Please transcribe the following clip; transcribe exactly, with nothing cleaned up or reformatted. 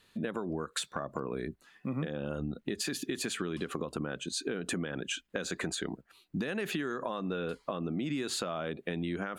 never works properly. Mm-hmm. And it's just it's just really difficult to manage uh, to manage as a consumer. Then if you're on the on the media side and you have